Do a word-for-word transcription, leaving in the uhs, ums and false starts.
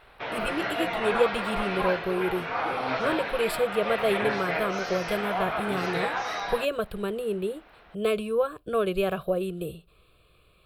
Ithimi igĩkinyĩria digiri mĩrongo ĩrĩ, no nĩ kũrĩcenjia mathaa-inĩ ma thaa mũgwanja na thaa inyanya kũgĩe matu manini na riũa no rĩrĩara hwaĩ-inĩ.